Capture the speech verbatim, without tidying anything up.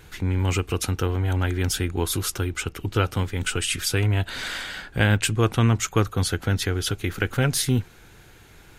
mimo że procentowo miał najwięcej głosów, stoi przed utratą większości w Sejmie. Czy była to na przykład konsekwencja wysokiej frekwencji?